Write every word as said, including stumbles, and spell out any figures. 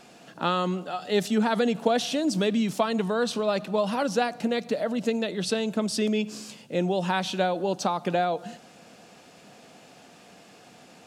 Um, if you have any questions, maybe you find a verse, we're like, well, how does that connect to everything that you're saying? Come see me, and we'll hash it out. We'll talk it out.